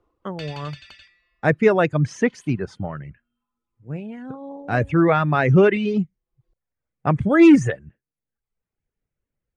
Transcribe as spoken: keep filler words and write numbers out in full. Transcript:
Oh. I feel like I'm sixty this morning. Well. I threw on my hoodie. I'm freezing.